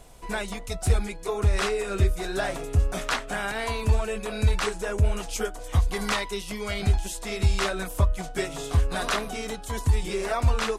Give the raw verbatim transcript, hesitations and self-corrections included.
Now you can tell me go to hell if you like it. Uh, I ain't one of them niggas that wanna trip. Get mad cause you ain't interested in yelling, fuck you bitch. Now don't get it twisted, yeah, I'ma look